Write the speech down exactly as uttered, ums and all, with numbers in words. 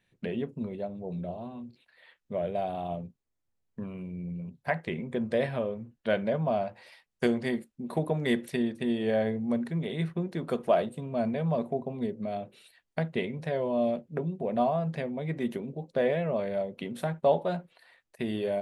để giúp người dân vùng đó gọi là ừm, phát triển kinh tế hơn. Rồi nếu mà thường thì khu công nghiệp thì thì ờ, mình cứ nghĩ hướng tiêu cực vậy, nhưng mà nếu mà khu công nghiệp mà phát triển theo ờ, đúng của nó, theo mấy cái tiêu chuẩn quốc tế rồi ờ, kiểm soát tốt á, thì ờ,